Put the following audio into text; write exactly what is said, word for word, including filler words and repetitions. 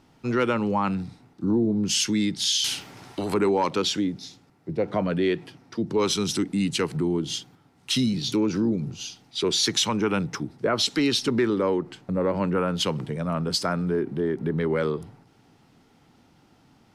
one hundred and one room suites, over-the-water suites, which accommodate two persons to each of those keys, those rooms. So six hundred and two. They have space to build out another one hundred and something, and I understand they, they, they may well